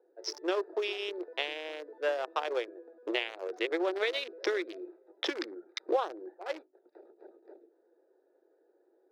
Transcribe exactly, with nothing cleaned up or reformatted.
a Snow Queen, and the Highwayman. Now, is everyone ready? Three, two, one, fight!